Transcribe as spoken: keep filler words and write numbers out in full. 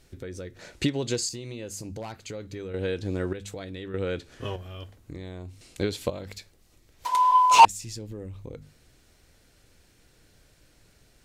But he's like, people just see me as some black drug dealer hit in their rich white neighborhood. Oh, wow. Yeah. It was fucked. He's over, what?